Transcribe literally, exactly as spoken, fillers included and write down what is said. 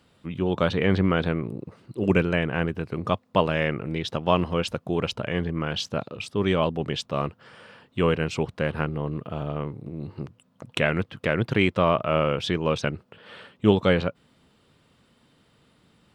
julkaisi ensimmäisen uudelleen äänitetyn kappaleen niistä vanhoista kuudesta ensimmäisestä studioalbumistaan, joiden suhteen hän on äh, käynyt, käynyt riitaa äh, silloisen julkaisa,